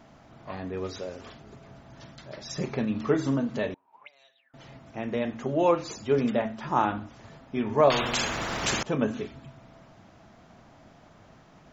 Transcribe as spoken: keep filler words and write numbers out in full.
And there was a, a second imprisonment that he had. And then towards, during that time, he wrote to Timothy.